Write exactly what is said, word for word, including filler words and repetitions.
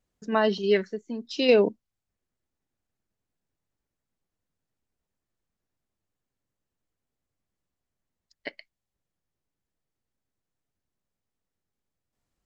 magia, você sentiu?